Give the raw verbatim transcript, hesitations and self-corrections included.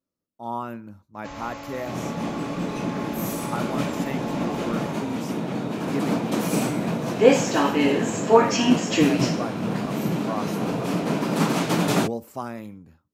on my podcast. I want to thank you for giving me a chance. This stop is fourteenth Street. We'll find